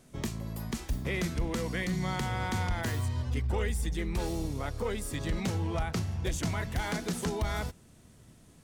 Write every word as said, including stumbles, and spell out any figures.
E doeu bem mais. Que coice de mula, coice de mula, deixou marcado sua